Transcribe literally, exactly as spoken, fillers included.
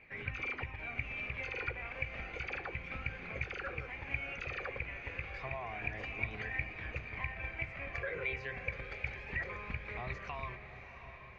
Come on, right laser. Laser. I'll just call him.